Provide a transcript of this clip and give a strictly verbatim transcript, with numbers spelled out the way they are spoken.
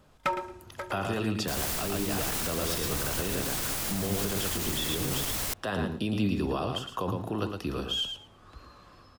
Ha realitzat al llarg de la seva carrera moltes exposicions, tant individuals com col·lectives.